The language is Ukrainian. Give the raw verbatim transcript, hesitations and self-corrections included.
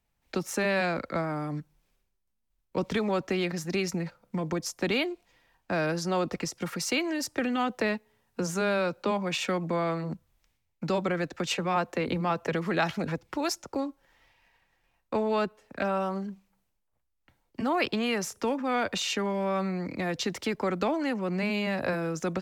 то це е, отримувати їх з різних, мабуть, сторін, е, знову-таки з професійної спільноти, з того, щоб добре відпочивати і мати регулярну відпустку. От. Е, ну і з того, що чіткі кордони, вони е, забезпечують